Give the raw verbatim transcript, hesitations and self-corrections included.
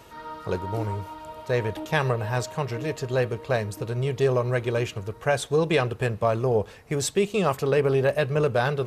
Hello, good morning. David Cameron has contradicted Labour claims that a new deal on regulation of the press will be underpinned by law. He was speaking after Labour leader Ed Miliband